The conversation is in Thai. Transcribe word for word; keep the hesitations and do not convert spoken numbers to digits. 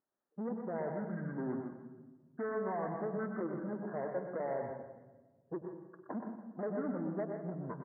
พูดจาไม่ดีเลยเจ้างานก็ไม่เก่งที่ลูกค้าต้องการเขาไม่รู้ว่าคุณน่ะ